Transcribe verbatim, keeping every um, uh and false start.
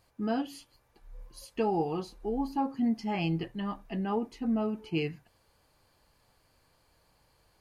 Most stores also contained an automotive